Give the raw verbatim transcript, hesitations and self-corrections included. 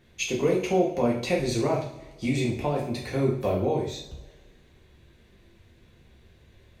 The great talk by Tevi Zarat, using Python to code by voice.